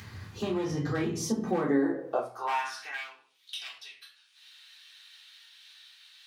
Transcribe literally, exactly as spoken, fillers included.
He was a great supporter of Glasgow